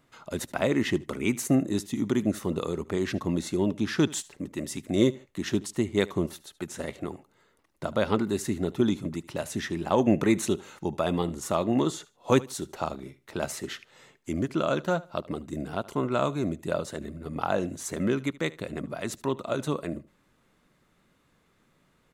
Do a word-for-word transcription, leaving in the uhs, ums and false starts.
Als bayerische Brezen ist sie übrigens von der Europäischen Kommission geschützt, mit dem Signet geschützte Herkunftsbezeichnung. Dabei handelt es sich natürlich um die klassische Laugenbrezel, wobei man sagen muss, heutzutage klassisch. Im Mittelalter hat man die Natronlauge, mit der aus einem normalen Semmelgebäck, einem Weißbrot also, ein